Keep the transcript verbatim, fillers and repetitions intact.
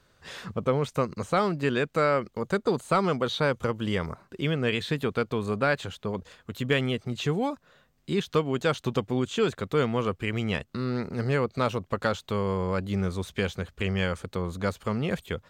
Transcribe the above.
Потому что на самом деле это вот это вот самая большая проблема. Именно решить вот эту задачу, что вот у тебя нет ничего, и чтобы у тебя что-то получилось, которое можно применять. Например, вот наш вот пока что один из успешных примеров это вот с «Газпромнефтью».